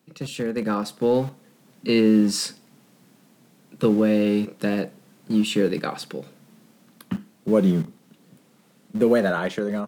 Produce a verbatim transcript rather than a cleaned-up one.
To share the gospel is the way that you share the gospel. What do you... The way that I share the gospel?